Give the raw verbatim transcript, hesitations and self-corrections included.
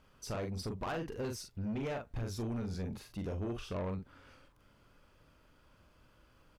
zeigen, sobald es mehr Personen sind, die da hochschauen,